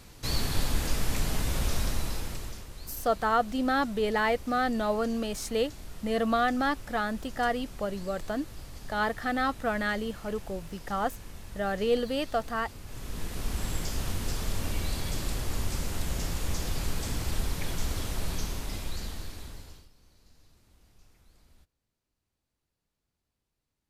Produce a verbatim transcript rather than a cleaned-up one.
शताब्दीमा बेलायतमा नवोन्मेषले निर्माणमा क्रान्तिकारी परिवर्तन, कारखाना प्रणालीहरूको विकास र रेलवे तथा